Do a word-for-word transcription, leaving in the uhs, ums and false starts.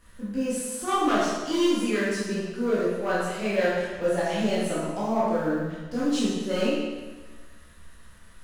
It would be so much easier to be good if one's hair was a handsome auburn, don't you think?